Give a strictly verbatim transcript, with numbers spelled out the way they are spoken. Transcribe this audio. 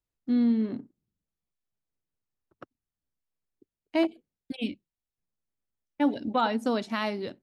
嗯，哎，你，哎，我不好意思，我插一句，